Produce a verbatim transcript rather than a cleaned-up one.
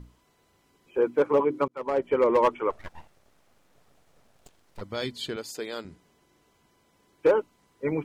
שצריך להוריד גם את הבית שלו, לא רק של הפנימה. את הבית של הסיין. כן, אם הוא